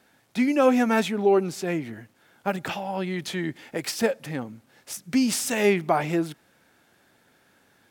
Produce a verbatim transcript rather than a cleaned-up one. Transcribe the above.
Do you know Him as your Lord and Savior? I'd call you to accept Him. Be saved by His